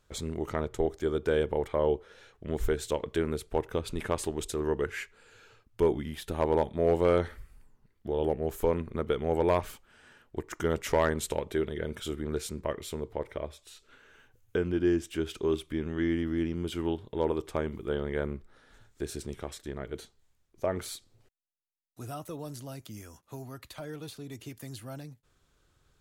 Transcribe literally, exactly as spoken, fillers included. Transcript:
And we kind of talked the other day about how when we first started doing this podcast, Newcastle was still rubbish, but we used to have a lot more of a, well, a lot more fun and a bit more of a laugh, which we're going to try and start doing again because we've been listening back to some of the podcasts, and it is just us being really, really miserable a lot of the time. But then again, this is Newcastle United. Thanks. Without the ones like you, who work tirelessly to keep things running,